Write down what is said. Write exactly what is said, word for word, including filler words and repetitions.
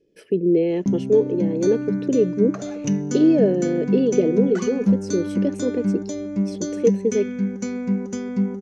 fruits de mer, franchement, il y a il y en a pour tous les goûts et heu et également les gens, en fait, sont super sympathiques. Ils sont très, très ac